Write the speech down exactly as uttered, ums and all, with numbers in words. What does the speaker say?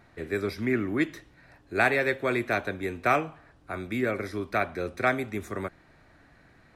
de dos mil vuit, l'àrea de qualitat ambiental envia el resultat del tràmit d'informació